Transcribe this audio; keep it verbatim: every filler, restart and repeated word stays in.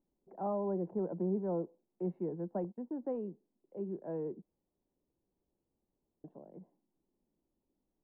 oh, like a kid with behavioral issues. It's like, this is a, a, a essentially.